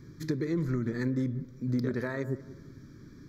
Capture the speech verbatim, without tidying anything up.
te beïnvloeden. En die, die bedrijven